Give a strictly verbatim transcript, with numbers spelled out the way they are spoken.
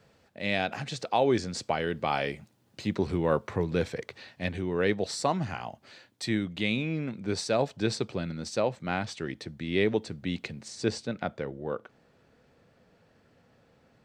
And I'm just always inspired by people who are prolific and who are able somehow to gain the self-discipline and the self-mastery to be able to be consistent at their work.